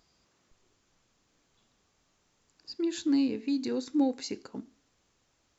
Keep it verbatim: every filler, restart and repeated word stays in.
смешные видео с мопсиком